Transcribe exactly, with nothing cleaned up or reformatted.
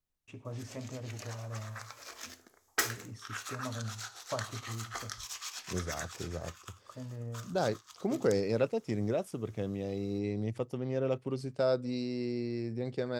quasi sempre a recuperare il sistema con qualche click. Esatto, esatto. Quindi... Dai, comunque in realtà ti ringrazio perché mi hai, mi hai fatto venire la curiosità di, di anche a me